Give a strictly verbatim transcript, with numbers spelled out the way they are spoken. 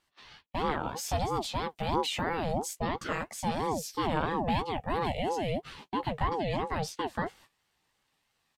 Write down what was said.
You know, citizenship, insurance, no taxes, you know, I mean, it really easy. You could go to the university for